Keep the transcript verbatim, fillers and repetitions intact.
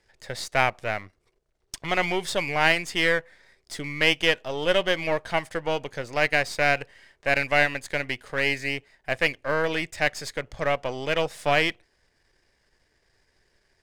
to stop them. I'm going to move some lines here to make it a little bit more comfortable because, like I said, that environment's going to be crazy. I think early Texas could put up a little fight.